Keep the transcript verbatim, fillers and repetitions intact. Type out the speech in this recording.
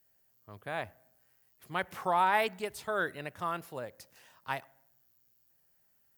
Okay. If my pride gets hurt in a conflict, I